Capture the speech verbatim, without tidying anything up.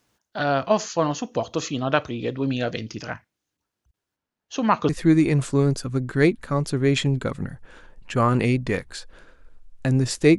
uh, offrono supporto fino ad aprile duemilaventitré. Su Marco through the influence of a great conservation governor, John A. Dix, and the state